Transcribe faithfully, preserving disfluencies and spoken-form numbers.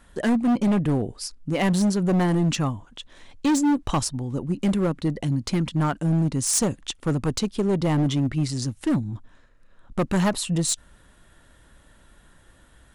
The open inner doors, the absence of the man in charge. Isn't it possible that we interrupted an attempt not only to search for the particular damaging pieces of film, but perhaps to destroy